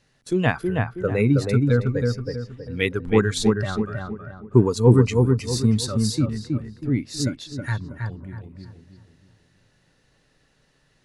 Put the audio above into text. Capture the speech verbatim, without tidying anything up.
Soon after, Soon after the ladies the took their places and made the porter sit down, down, who was overjoyed to see himself seated by three such admirable beauties.